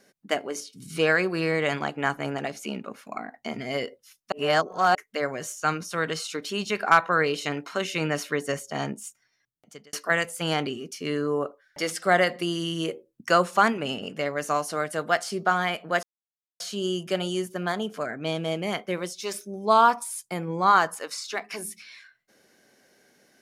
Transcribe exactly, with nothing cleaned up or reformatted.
that was very weird and like nothing that I've seen before. And it felt like there was some sort of strategic operation pushing this resistance to discredit Sandy, to discredit the GoFundMe. There was all sorts of what she buy, what she gonna use the money for, meh, meh, meh. There was just lots and lots of stress, because